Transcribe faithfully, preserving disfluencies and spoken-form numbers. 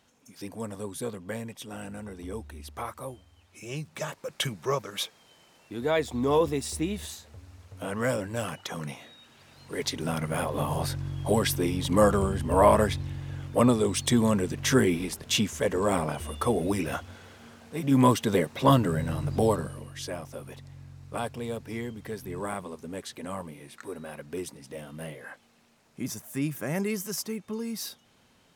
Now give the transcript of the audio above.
You think one of those other bandits lying under the oak is Paco? He ain't got but two brothers. You guys know these thieves? I'd rather not, Tony. Wretched lot of outlaws. Horse thieves, murderers, marauders. One of those two under the tree is the Chief Federale for Coahuila. They do most of their plundering on the border or south of it. Likely up here because the arrival of the Mexican army has put him out of business down there. He's a thief and he's the state police?